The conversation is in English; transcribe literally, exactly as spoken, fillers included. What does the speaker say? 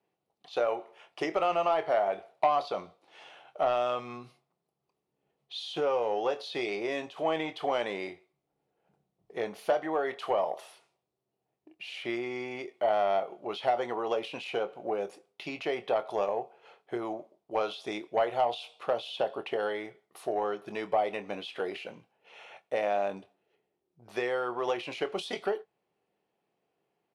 So keep it on an iPad. Awesome. Um, so let's see, in twenty twenty, in February twelfth, she uh, was having a relationship with T J Ducklo, who was the White House press secretary for the new Biden administration. And their relationship was secret.